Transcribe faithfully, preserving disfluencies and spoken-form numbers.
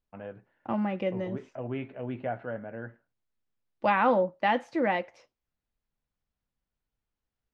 wanted Oh my a, goodness. w- a week a week after I met her. Wow, that's direct.